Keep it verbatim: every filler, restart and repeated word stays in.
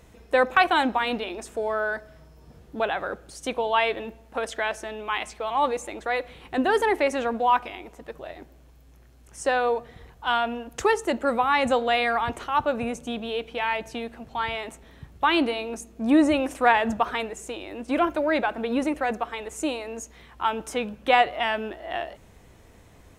There are Python bindings for whatever, SQLite and Postgres and MySQL and all of these things, right? And those interfaces are blocking, typically. So um, Twisted provides a layer on top of these D B A P I two compliant bindings using threads behind the scenes. You don't have to worry about them, but using threads behind the scenes um, to get um, uh,